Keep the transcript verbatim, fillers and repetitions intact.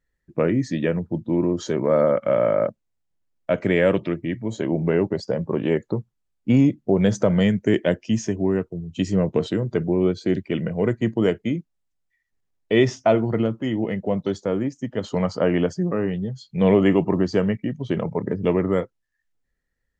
país y ya en un futuro se va a, a crear otro equipo, según veo que está en proyecto. Y honestamente, aquí se juega con muchísima pasión. Te puedo decir que el mejor equipo de aquí es algo relativo en cuanto a estadísticas, son las Águilas Ibaeñas. No lo digo porque sea mi equipo, sino porque es la verdad.